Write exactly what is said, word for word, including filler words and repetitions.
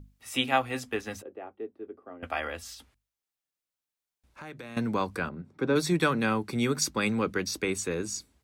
to see how his business adapted to the coronavirus. Hi Ben, welcome. For those who don't know, can you explain what BridgeSpace is?